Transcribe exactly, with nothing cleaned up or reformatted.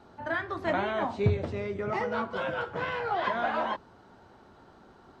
Tratando, se vino. Ah, sí, sí, yo lo conozco.